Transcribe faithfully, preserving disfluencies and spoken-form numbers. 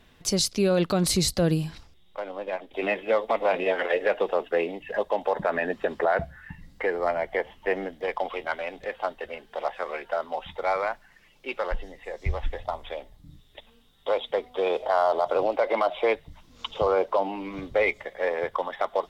gestió el consistori? Bueno, mira, en primer lloc m'agradaria agrair a tots els veïns el comportament exemplar que durant aquest temps de confinament estan tenint, per la solidaritat mostrada i per les iniciatives que estan fent. Respecte a la pregunta que m'has fet sobre com veig, eh, com està